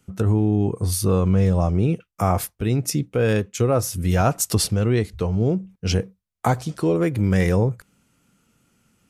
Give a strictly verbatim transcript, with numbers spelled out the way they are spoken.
trhu s mailami a v princípe čoraz viac to smeruje k tomu, že akýkoľvek mail,